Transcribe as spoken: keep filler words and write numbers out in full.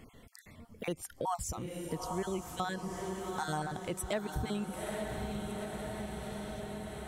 It's awesome. It's really fun. Uh, it's everything